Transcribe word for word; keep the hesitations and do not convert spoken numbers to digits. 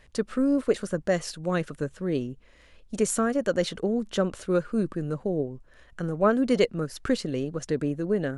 To prove which was the best wife of the three, he decided that they should all jump through a hoop in the hall, and the one who did it most prettily was to be the winner.